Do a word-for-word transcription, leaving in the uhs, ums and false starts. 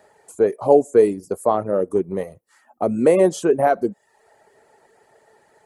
whole phase to find her a good man. A man shouldn't have to